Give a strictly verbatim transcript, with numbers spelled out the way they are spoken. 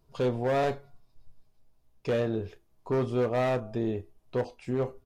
prévoit qu'elle causera des tortures